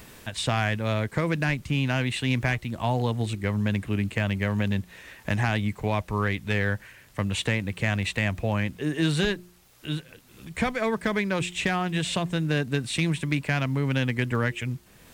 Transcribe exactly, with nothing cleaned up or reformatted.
that side. Uh, COVID nineteen obviously impacting all levels of government, including county government, and, and how you cooperate there from the state and the county standpoint. Is it is overcoming those challenges something that, that seems to be kind of moving in a good direction?